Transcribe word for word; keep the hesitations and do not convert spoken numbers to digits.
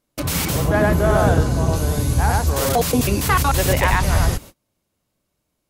What that does on the asteroid, the asteroid